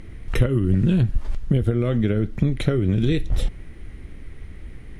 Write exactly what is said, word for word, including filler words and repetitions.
Kaune. Vi får lage grauten kaune litt.